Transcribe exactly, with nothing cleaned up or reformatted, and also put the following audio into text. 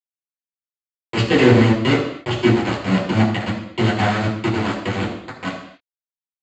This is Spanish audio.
Posteriormente, los tipos de